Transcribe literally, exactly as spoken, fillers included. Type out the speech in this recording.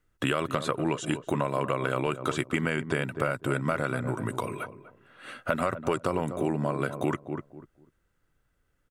jalkansa ulos ikkunalaudalle ja loikkasi pimeyteen päätyen märälle nurmikolle. Hän harppoi talon kulmalle kur...